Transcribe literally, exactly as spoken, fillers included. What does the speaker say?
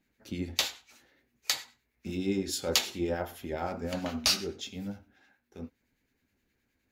Aqui. Isso aqui é afiado, é uma guilhotina.